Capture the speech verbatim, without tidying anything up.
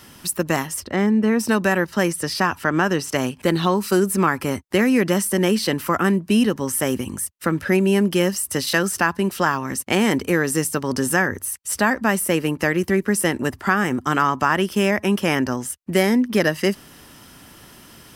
It's the best, and there's no better place to shop for Mother's Day than Whole Foods Market. They're your destination for unbeatable savings, from premium gifts to show-stopping flowers and irresistible desserts. Start by saving thirty-three percent with Prime on all body care and candles. Then get a fifty